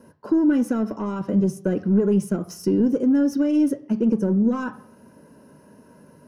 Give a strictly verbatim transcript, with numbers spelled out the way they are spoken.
cool myself off and just like really self-soothe in those ways, I think it's a lot